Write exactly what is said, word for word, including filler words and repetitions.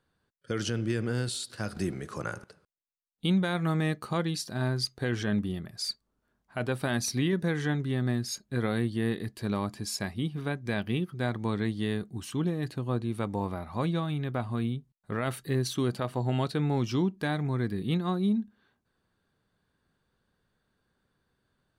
پرژن بی ام اس تقدیم می کند. این برنامه کاری است از پرژن بی ام اس. هدف اصلی پرژن بی ام اس ارائه اطلاعات صحیح و دقیق درباره اصول اعتقادی و باورهای آیین بهایی، رفع سوء تفاهمات موجود در مورد این آیین